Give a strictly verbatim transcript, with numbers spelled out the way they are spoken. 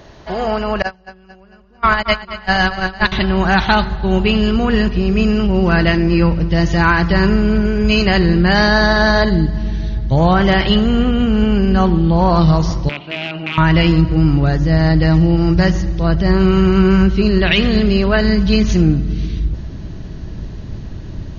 يقول له الملك علينا ونحن أحق بالملك منه ولم يؤت سعة من المال قال إن الله اصطفاه عليكم وزاده بسطة في العلم والجسم